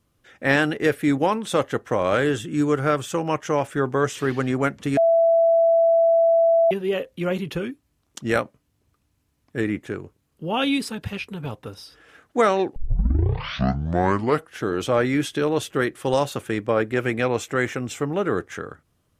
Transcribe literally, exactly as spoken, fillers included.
And if you won such a prize, you would have so much off your bursary when you went to... You're eighty-two? Yep, eighty-two. Why are you so passionate about this? Well, in my lectures, I used to illustrate philosophy by giving illustrations from literature.